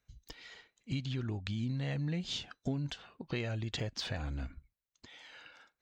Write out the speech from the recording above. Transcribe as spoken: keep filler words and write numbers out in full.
Ideologie nämlich und Realitätsferne.